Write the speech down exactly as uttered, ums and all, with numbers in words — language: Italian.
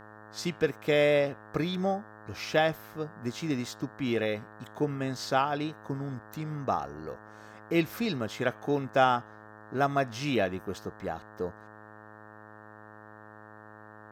Sì, perché primo lo chef decide di stupire i commensali con un timballo e il film ci racconta la magia di questo piatto.